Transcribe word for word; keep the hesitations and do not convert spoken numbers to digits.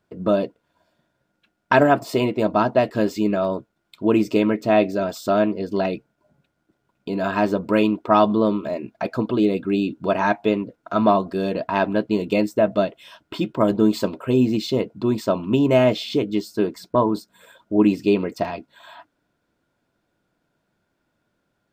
but I don't have to say anything about that because, you know, Woody's Gamertag's uh, son is like, you know, has a brain problem, and I completely agree what happened. I'm all good. I have nothing against that, but people are doing some crazy shit, doing some mean-ass shit just to expose Woody's Gamertag.